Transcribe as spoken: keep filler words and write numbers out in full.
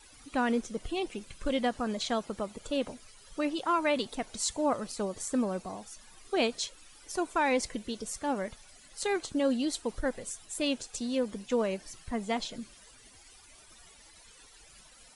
gone into the pantry to put it up on the shelf above the table, where he already kept a score or so of similar balls, which, so far as could be discovered, served no useful purpose save to yield the joy of possession.